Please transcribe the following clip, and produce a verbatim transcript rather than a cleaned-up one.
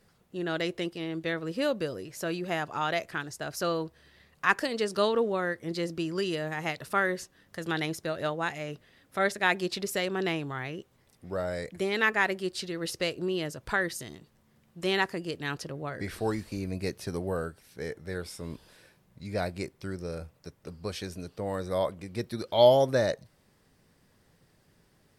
You know, they thinking Beverly Hillbilly. So you have all that kind of stuff. So I couldn't just go to work and just be Leah. I had to first, because my name's spelled L Y A. First, I got to get you to say my name right. Right. Then I got to get you to respect me as a person. Then I could get down to the work. Before you can even get to the work, there's some, you got to get through the, the, the bushes and the thorns, all get through all that